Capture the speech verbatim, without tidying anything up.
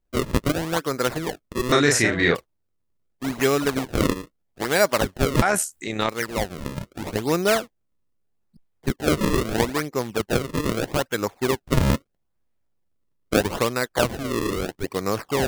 Una contraseña no le sirvió. Yo le dije, primera para el más y no arregló. Segunda, vuelvo incompetente, te lo juro. Persona casi que conozco